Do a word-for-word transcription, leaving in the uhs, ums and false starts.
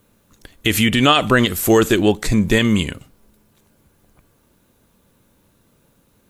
If you do not bring it forth, it will condemn you.